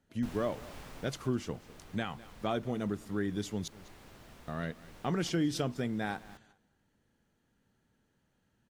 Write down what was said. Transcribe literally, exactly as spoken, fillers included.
you grow. That's crucial. Now, value point number three, this one's, all right. I'm going to show you something that